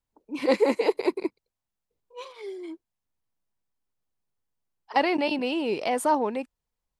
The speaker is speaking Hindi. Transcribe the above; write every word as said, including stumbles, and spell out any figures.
अरे नहीं नहीं, ऐसा होने